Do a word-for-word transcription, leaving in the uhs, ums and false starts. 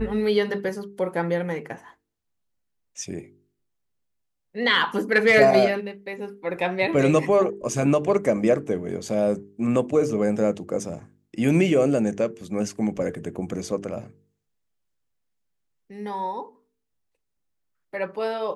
Un millón de pesos por cambiarme de casa. Sí. Nah, pues O prefiero el sea, millón de pesos por cambiarme pero de no casa. por, o sea, no por cambiarte, güey. O sea, no puedes lograr entrar a tu casa. Y un millón, la neta, pues no es como para que te compres otra. No, pero puedo,